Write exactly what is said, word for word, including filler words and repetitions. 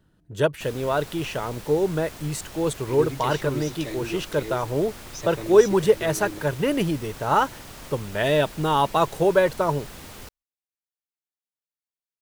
जब शनिवार की शाम को मैं ईस्ट कोस्ट रोड पार करने की कोशिश करता हूँ पर कोई मुझे ऐसा करने नहीं देता तो मैं अपना आपा खो बैठता हूँ।